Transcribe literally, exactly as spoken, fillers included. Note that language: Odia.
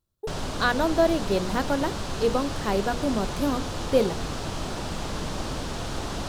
ଆନନ୍ଦରେ ଗେହ୍ଲା କଲା ଏବଂ ଖାଇବାକୁ ମଧ୍ୟ ଦେଲା।